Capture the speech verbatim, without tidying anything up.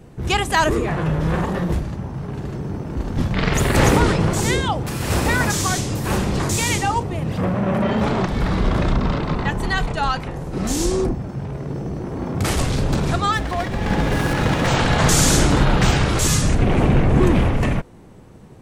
Get us out of here! Hurry, now! Tear it apart, Sweetheart. Just get it open! That's enough, dog. Come on, Gordon!